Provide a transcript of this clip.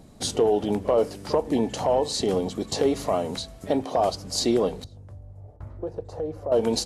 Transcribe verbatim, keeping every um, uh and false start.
Installed in both drop-in tiled ceilings with T-frames and plastered ceilings. With a T-frame